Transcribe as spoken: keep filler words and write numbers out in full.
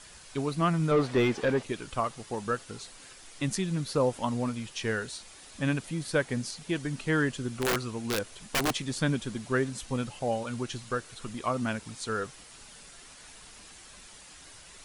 It was not in those days etiquette to talk before breakfast, and seated himself on one of these chairs, and in a few seconds he had been carried to the doors of the lift, by which he descended to the great and splendid hall in which his breakfast would be automatically served.